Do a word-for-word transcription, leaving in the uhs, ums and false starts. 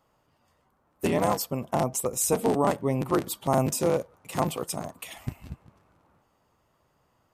The announcement adds that several right-wing groups plan to counterattack.